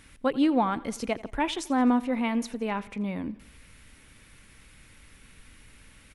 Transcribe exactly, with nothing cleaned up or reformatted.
What you want is to get the precious lamb off your hands for the afternoon.